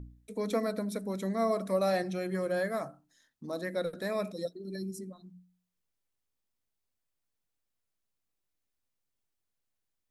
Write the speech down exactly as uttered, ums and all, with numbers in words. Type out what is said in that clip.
पूछो, मैं तुमसे पूछूंगा और थोड़ा एंजॉय भी हो रहेगा। मजे करते हैं और तैयारी हो जाएगी इसी बहाने।